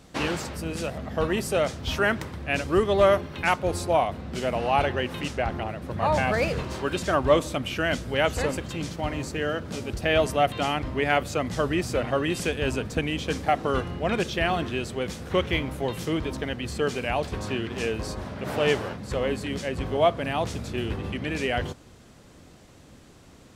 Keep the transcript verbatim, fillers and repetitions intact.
This is a harissa shrimp and arugula apple slaw. We got a lot of great feedback on it from our oh, passengers. Great. We're just going to roast some shrimp. We have sure. some sixteen twenties here with the tails left on. We have some harissa. Harissa is a Tunisian pepper. One of the challenges with cooking for food that's going to be served at altitude is the flavor. So as you as you go up in altitude, the humidity actually